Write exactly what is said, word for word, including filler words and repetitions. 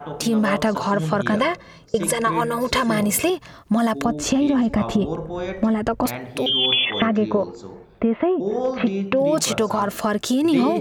टिमबाट घर फर्कँदा एकजना अनौठा मानिसले मलाई पछ्याइरहेका थिए। मलाई त कस्तो लागेको, त्यसै छिटो छिटो घर फर्किए नि हौ।